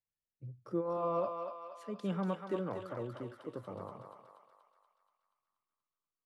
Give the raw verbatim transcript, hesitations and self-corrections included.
僕は、最近ハマってるのはカラオケ行くことかな。